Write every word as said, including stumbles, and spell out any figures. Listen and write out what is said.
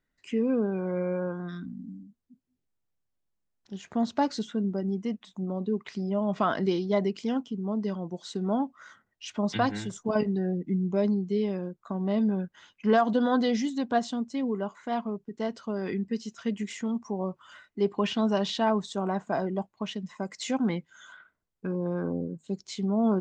Que, hem je pense pas que ce soit une bonne idée de demander aux clients enfin, les il y a des clients qui demandent des remboursements. Je pense pas Mmh que ce mh. soit une, heu, une bonne idée, heu, quand même, heu, leur demander juste de patienter ou leur faire, heu, peut-être, heu, une petite réduction pour, heu, les prochains achats ou sur la fa leur prochaine facture mais heu, effectivement, heu,